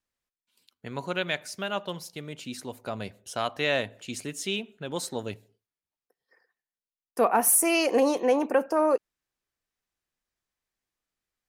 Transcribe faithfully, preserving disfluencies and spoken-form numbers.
Mimochodem, jak jsme na tom s těmi číslovkami? Psát je číslicí nebo slovy? To asi není, není proto